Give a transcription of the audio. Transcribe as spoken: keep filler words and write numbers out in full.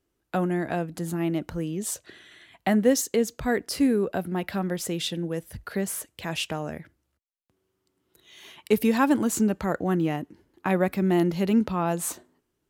owner of Design It Please, and this is part two of my conversation with Chris Cashdollar. If you haven't listened to part one yet, I recommend hitting pause,